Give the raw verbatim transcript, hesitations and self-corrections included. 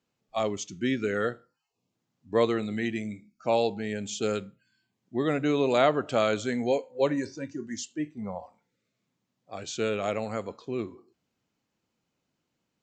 I was to be there, brother in the meeting called me and said, we're going to do a little advertising. What, what do you think you'll be speaking on? I said, I don't have a clue.